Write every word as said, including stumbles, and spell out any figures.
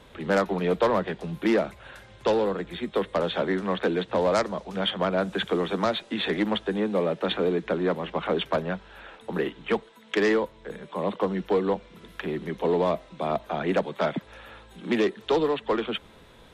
Primera comunidad autónoma que cumplía todos los requisitos para salirnos del estado de alarma una semana antes que los demás y seguimos teniendo la tasa de letalidad más baja de España. Hombre, yo creo, eh, conozco a mi pueblo, que mi pueblo va, va a ir a votar. Mire, todos los colegios